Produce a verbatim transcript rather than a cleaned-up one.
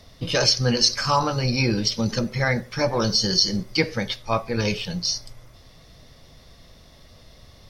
Adjustment is commonly used when comparing prevalences in different populations.